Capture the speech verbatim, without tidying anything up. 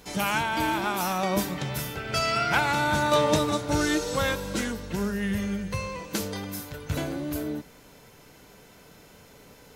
Time. I wanna breathe when you breathe.